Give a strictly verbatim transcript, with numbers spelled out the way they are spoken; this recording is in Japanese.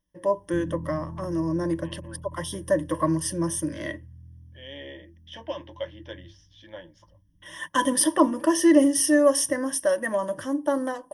ポップとか、あの、何か曲とか弾いたりとかもしますね。えー、ショパンとか弾いたりしないんですか？あ、でもショパン昔練習はしてました。でもあの簡単な